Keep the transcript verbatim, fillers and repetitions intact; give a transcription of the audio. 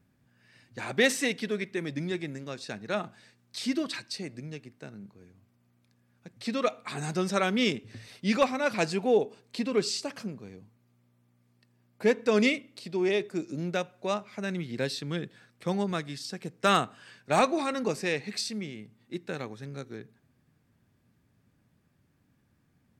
야베스의 기도이기 때문에 능력이 있는 것이 아니라 기도 자체에 능력이 있다는 거예요. 기도를 안 하던 사람이 이거 하나 가지고 기도를 시작한 거예요. 그랬더니 기도의 그 응답과 하나님의 일하심을 경험하기 시작했다라고 하는 것에 핵심이 있다라고 생각을